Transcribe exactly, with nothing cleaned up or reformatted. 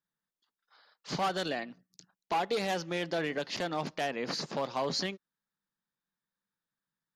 Fatherland: Party has made the reduction of tariffs for housing